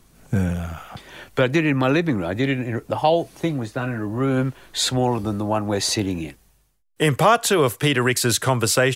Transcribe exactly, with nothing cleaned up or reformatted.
Yeah. But I did it in my living room. I did it in, the whole thing was done in a room smaller than the one we're sitting in. In part two of Peter Rix's conversation